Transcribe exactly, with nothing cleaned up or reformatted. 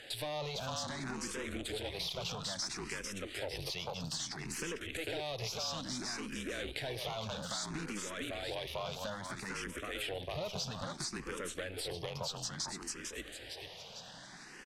Varley and Stable was able to take a special guest in the property industry. Philip Pickard is the C E O, co-founder of Speedy Wi-Fi verification platform, purposely built for rental properties.